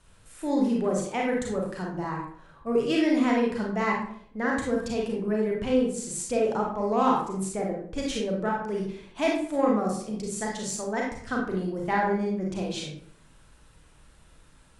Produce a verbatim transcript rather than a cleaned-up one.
Fool he was ever to have come back, or even having come back, not to have taken greater pains to stay up aloft instead of pitching abruptly head foremost into such a select company without an invitation.